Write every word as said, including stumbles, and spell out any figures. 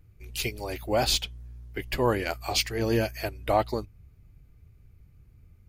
Kinglake West, Victoria, Australia and Docklands